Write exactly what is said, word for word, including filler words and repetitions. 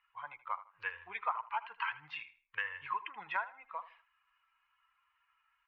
하니까 네. 우리 그 아파트 단지 네. 이것도 문제 아닙니까?